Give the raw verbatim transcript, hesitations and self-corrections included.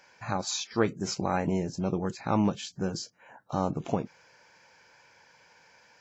how straight this line is. In other words, how much does uh, the point